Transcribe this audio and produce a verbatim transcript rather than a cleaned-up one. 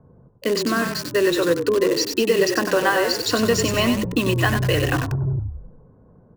Els marcs de les obertures i de les cantonades són de ciment imitant pedra.